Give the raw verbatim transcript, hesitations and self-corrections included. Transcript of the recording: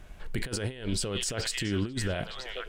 because of him, so it sucks to lose that.